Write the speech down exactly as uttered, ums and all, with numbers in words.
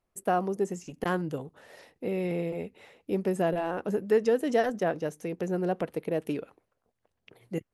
estábamos necesitando eh, y empezar a, o sea, de- yo desde ya, ya, ya estoy empezando en la parte creativa.